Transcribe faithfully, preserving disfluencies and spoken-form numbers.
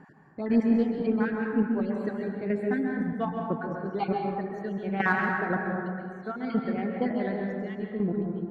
Per inserire marketing può essere un interessante sbocco per studiare le intenzioni reali per la comunicazione, il brand e la gestione dei comuni.